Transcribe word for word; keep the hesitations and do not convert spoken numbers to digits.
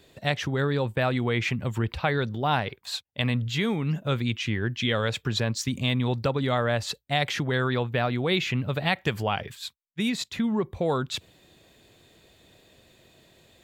actuarial valuation of retired lives. And in June of each year, G R S presents the annual W R S actuarial valuation of active lives. These two reports